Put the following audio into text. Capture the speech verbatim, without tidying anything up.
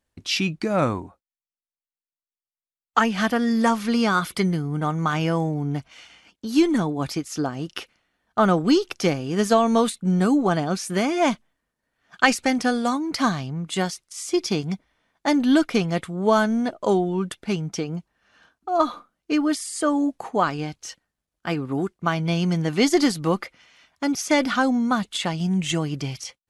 Did she go? I had a lovely afternoon on my own. You know what it's like. On a weekday, there's almost no one else there. I spent a long time just sitting and looking at one old painting. Oh, it was so quiet. I wrote my name in the visitors' book and said how much I enjoyed it.